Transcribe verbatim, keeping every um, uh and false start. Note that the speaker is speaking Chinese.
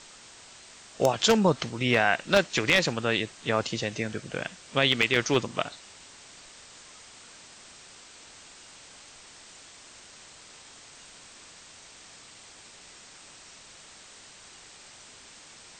哇，这么独立啊！那酒店什么的也也要提前订，对不对？万一没地儿住怎么办？